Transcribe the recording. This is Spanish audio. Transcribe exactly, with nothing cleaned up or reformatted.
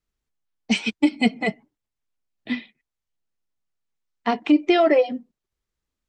¿A qué te oré?